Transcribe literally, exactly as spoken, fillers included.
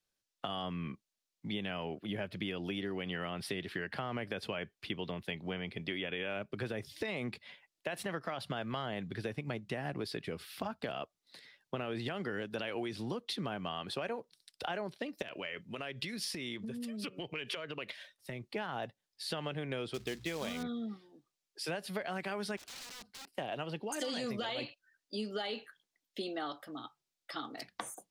Um, you know, you have to be a leader when you're on stage if you're a comic. That's why people don't think women can do yada yada. Because I think that's never crossed my mind, because I think my dad was such a fuck up when I was younger that I always looked to my mom. So I don't I don't think that way. When I do see that there's a woman in charge, I'm like, thank God, someone who knows what they're doing. Oh. So that's very, like, I was like, that. And I was like, why so don't I think like, that? Like, you like female com- comics?